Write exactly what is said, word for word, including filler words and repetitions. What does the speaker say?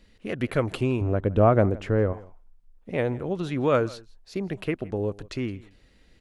He had become keen, like a dog on the trail, and, old as he was, seemed incapable of fatigue.